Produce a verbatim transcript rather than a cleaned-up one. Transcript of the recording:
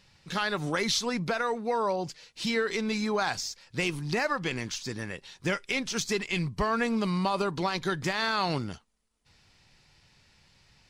kind of racially better world here in the U S. They've never been interested in it. They're interested in burning the mother blanker down.